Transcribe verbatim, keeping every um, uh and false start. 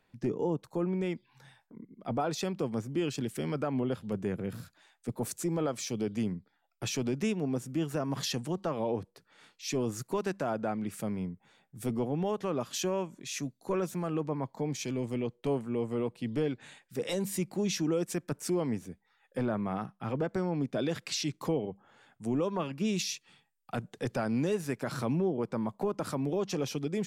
דעות, כל מיני, הבעל שם טוב מסביר שלפעמים אדם הולך בדרך וקופצים עליו שודדים, השודדים הוא מסביר זה המחשבות הרעות שעוזקות את האדם לפעמים וגורמות לו לחשוב שהוא כל הזמן לא במקום שלו ולא טוב לו ולא קיבל ואין סיכוי שהוא לא יצא פצוע מזה, אלא מה? הרבה פעמים הוא מתהלך כשיקור והוא לא מרגיש את הנזק החמור, את המכות החמורות של השודדים